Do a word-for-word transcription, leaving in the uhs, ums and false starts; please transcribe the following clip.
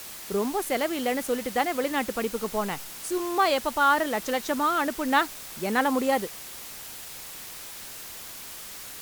ரொம்ப செலவு இல்லன்னு சொல்லிட்டு தானே வெளிநாட்டு படிப்புக்கு போனேன். சும்மா எப்ப பாரு லட்ச லட்சமா அனுப்புனா என்னால முடியாது.